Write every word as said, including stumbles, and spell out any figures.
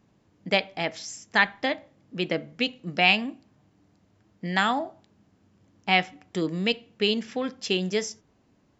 that have started with a big bang now have to make painful changes